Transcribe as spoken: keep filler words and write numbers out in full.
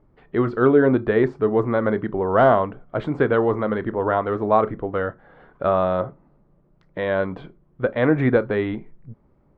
It was earlier in the day, so there wasn't that many people around. I shouldn't say there wasn't that many people around. There was a lot of people there. Uh, and the energy that they